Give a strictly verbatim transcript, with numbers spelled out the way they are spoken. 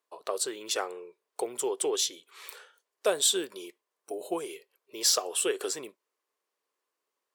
导致影响工作作息。但是你不会耶，你少睡，可是你